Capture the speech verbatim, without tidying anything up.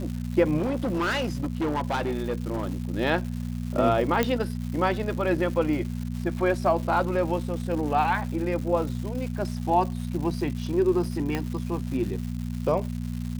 que é muito mais do que um aparelho eletrônico, né? Uh, imagina, imagina, por exemplo, ali, você foi assaltado, levou seu celular e levou as únicas fotos que você tinha do nascimento da sua filha. Então,